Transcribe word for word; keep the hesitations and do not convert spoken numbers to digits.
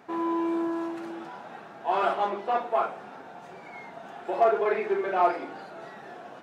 और हम सब पर बहुत बड़ी जिम्मेदारी